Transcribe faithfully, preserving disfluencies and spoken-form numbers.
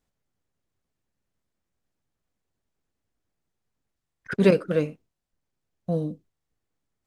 그래, 그래. 어.